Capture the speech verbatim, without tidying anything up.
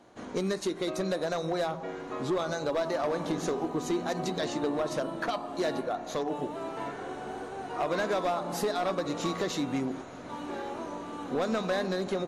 in na ce kai tun daga nan wuya zuwa nan gaba ɗaya a wanke sau uku sai an jika shi da ruwa sharkaf ya jika sau uku. Abu na gaba sai a raba jiki kashi biyu. Wannan bayanin da nake